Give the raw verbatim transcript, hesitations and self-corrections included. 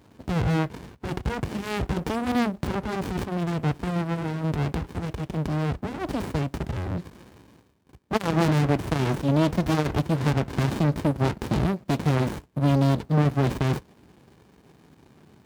Uh, like, if you do want to talk on social media about being around, or don't feel like I can do it, what would you say to them? Well, what I would say is you need to do it if you have a passion to work in, because we need more voices